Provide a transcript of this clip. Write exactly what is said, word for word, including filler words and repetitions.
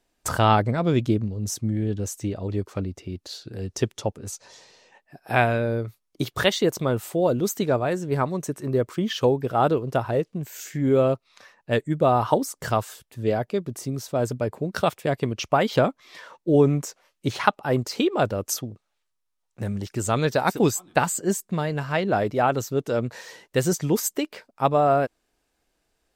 tragen, aber wir geben uns Mühe, dass die Audioqualität äh, tipptopp ist. Äh, ich presche jetzt mal vor, lustigerweise, wir haben uns jetzt in der Pre-Show gerade unterhalten für äh, über Hauskraftwerke beziehungsweise Balkonkraftwerke mit Speicher und ich habe ein Thema dazu. Nämlich gesammelte Akkus. Das ist mein Highlight. Ja, das wird, ähm, das ist lustig, aber